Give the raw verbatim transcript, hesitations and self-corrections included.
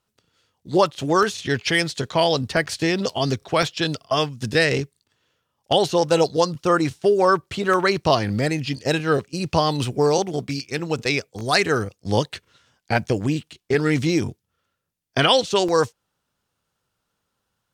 What's worse, your chance to call and text in on the question of the day. Also, then at one thirty-four, Peter Rapine, managing editor of E P O M's World, will be in with a lighter look at the week in review. And also, we're